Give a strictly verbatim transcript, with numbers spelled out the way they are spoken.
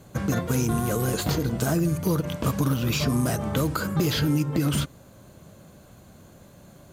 Опер по имени Лестер Давинпорт по прозвищу Мэд Дог, бешеный пес,